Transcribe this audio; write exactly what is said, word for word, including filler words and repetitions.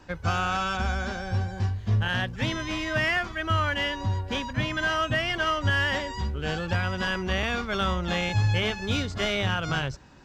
I dream of you every morning, keep a dreaming all day and all night. Little darling, I'm never lonely if you stay out of my sight.